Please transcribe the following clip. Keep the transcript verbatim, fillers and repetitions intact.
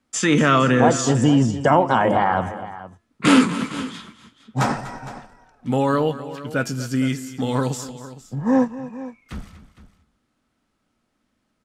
See how it is. What disease don't I have? Moral, if that's a disease, morals.